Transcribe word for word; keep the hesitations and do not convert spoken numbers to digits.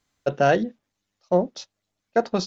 bataille, trente, quatre